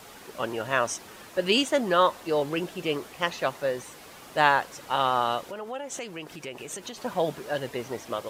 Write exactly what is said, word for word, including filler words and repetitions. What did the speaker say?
on your house. But these are not your rinky-dink cash offers that are, when, when I say rinky-dink, it's just a whole other business model.